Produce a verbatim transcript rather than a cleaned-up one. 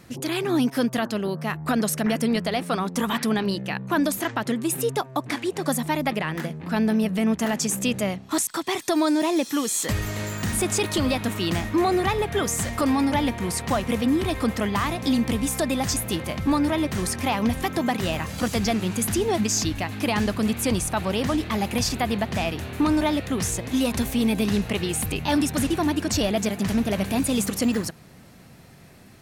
Il treno ho incontrato Luca. Quando ho scambiato il mio telefono ho trovato un'amica. Quando ho strappato il vestito ho capito cosa fare da grande. Quando mi è venuta la cistite ho scoperto Monurelle Plus. Se cerchi un lieto fine, Monurelle Plus. Con Monurelle Plus puoi prevenire e controllare l'imprevisto della cistite. Monurelle Plus crea un effetto barriera, proteggendo intestino e vescica, creando condizioni sfavorevoli alla crescita dei batteri. Monurelle Plus, lieto fine degli imprevisti. È un dispositivo medico C E. Leggere attentamente le avvertenze e le istruzioni d'uso.